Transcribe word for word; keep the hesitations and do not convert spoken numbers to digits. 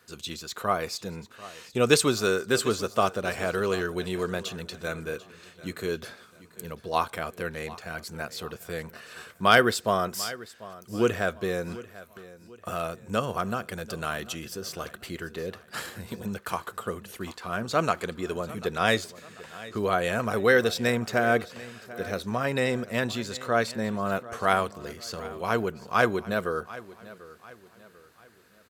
of Jesus Christ. And, you know, this was a this was a thought that I had earlier when you were mentioning to them that you could, you know, block out their name tags and that sort of thing. My response would have been, uh, no, I'm not going to deny Jesus like Peter did when the cock crowed three times. I'm not going to be the one who denies who I am. I wear this name tag that has my name and Jesus Christ's name on it proudly. So I wouldn't, I would never